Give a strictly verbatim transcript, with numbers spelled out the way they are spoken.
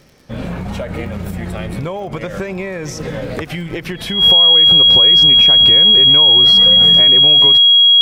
Check in a few times. No, but the thing is, if you if you're too far away from the place and you check in, it knows, and it won't go to